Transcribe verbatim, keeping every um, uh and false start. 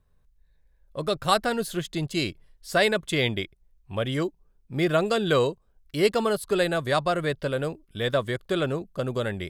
ఒక ఖాతాను సృష్టించి సైన్ అప్ చేయండి మరియు మీ రంగంలో ఏకమనస్కులైన వ్యాపారవేత్తలను లేదా వ్యక్తులను కనుగొనండి.